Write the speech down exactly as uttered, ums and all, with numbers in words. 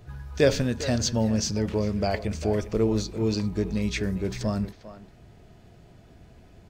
definite tense moments, and they're going back and forth, but it was it was in good nature and good fun.